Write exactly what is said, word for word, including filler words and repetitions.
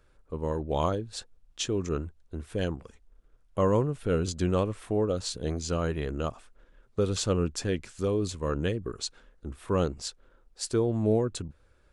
of our wives, children, and family. Our own affairs do not afford us anxiety enough. Let us undertake those of our neighbors and friends, still more to